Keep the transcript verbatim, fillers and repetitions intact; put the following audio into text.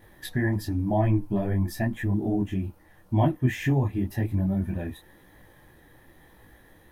experiencing a mind-blowing sensual orgy, Mike was sure he had taken an overdose.